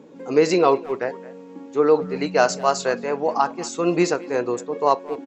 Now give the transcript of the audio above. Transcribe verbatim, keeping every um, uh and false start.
Amazing output है। जो लोग दिल्ली के आस-पास रहते हैं वो आके सुन भी सकते हैं दोस्तों, तो आपको